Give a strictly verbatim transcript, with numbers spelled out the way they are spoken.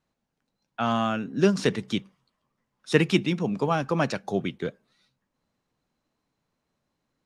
อ่าเรื่องเศรษฐกิจเศรษฐกิจนี่ผมก็ว่าก็มาจากโควิดด้วย